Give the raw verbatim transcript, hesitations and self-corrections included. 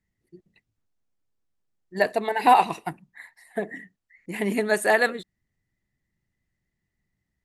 لا، طب ما انا هقع. يعني المسألة مش